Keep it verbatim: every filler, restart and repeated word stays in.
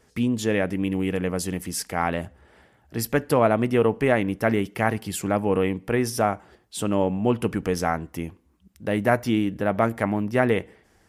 spingere a diminuire l'evasione fiscale. Rispetto alla media europea, in Italia i carichi su lavoro e impresa sono molto più pesanti. Dai dati della Banca Mondiale